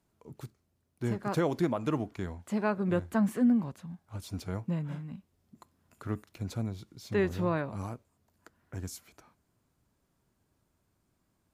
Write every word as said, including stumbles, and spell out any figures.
그, 네, 제가, 제가 어떻게 만들어 볼게요. 제가 그 몇 장 네. 쓰는 거죠. 아, 진짜요? 네네네. 그렇 괜찮으신 네, 거예요? 네, 좋아요. 아, 알겠습니다.